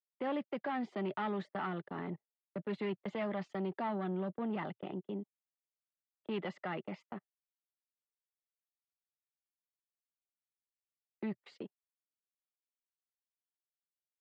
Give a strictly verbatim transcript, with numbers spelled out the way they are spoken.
Te olitte kanssani alusta alkaen ja pysyitte seurassani kauan lopun jälkeenkin. Kiitos kaikesta. Yksi.